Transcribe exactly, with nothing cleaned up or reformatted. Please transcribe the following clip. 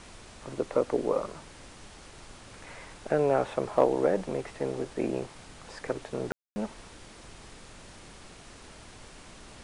of the purple worm. And now some whole red mixed in with the skeleton green.